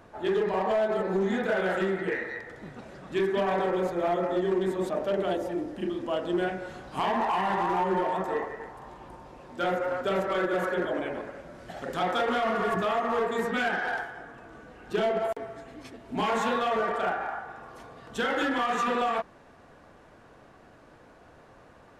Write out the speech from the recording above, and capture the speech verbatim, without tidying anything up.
ये जो बाबा जमहूरियत है रहीम के, जिसको आज हमने सदारत दी उन्नीस सौ सत्तर का इसी पीपल्स पार्टी में, हम आठ नौ यहाँ थे दस दस बाई दस के कमरे में, अठहत्तर में और हिंदुस्तान में इक्कीस में जब मार्शल लॉ होता है, जब भी मार्शल लॉ